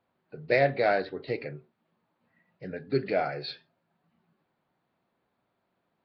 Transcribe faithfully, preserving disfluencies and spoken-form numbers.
the bad guys were taken and the good guys